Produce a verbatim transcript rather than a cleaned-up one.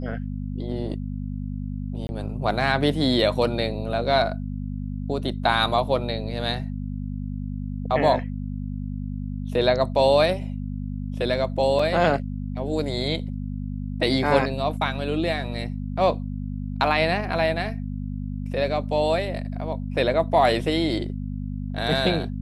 อ่ะมีมีเหมือนหัวหน้าพิธีอ่ะคนหนึ่งแล้วก็ผู้ติดตามเขาคนหนึ่งใช่ไหมเขาบอกอ่าเสร็จแล้วก็โป้ยเสร็จแล้วก็โป้ยอ่าเขาพูดอย่างนี้แต่อีกคนหนึ่งอ่าเขาฟังไม่รู้เรื่องไงเขาบอกอะไรนะอะไรนะเสร็จแล้วก็โป้ยเขาบอกเสร็จแล้วก็ปล่อยสิอ่า